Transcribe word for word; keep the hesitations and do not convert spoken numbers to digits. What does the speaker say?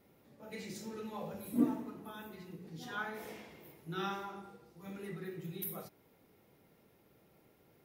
Pakai si sekolah ngau apa ni pan pan di sini share na family beri jungi pas.